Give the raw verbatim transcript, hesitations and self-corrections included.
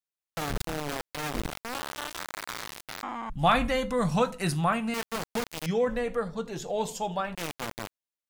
My neighborhood is my neighborhood. Your neighborhood is also my neighborhood.